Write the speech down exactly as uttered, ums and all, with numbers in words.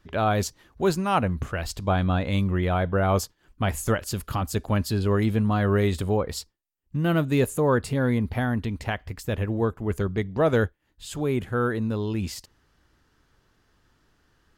eyes was not impressed by my angry eyebrows, my threats of consequences, or even my raised voice. None of the authoritarian parenting tactics that had worked with her big brother swayed her in the least.